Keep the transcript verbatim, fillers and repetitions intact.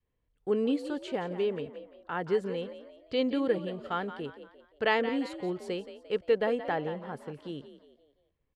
انیس سو چھیانوے میں عاجز نے ٹنڈو رحیم خان کے پرائمری اسکول سے ابتدائی تعلیم حاصل کی۔